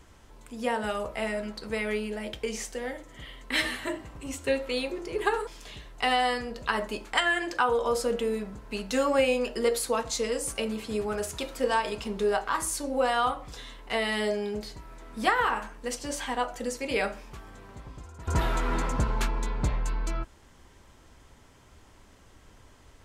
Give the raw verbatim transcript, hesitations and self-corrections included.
yellow and very like Easter Easter themed, you know. And at the end I will also do be doing lip swatches, and if you want to skip to that you can do that as well. And yeah, let's just head up to this video.